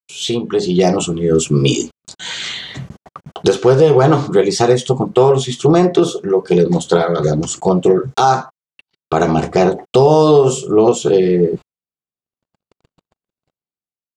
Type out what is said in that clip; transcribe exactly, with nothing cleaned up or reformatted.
simples y llanos sonidos M I D I. Después de, bueno, realizar esto con todos los instrumentos, lo que les mostraba, damos control A para marcar todos los, eh,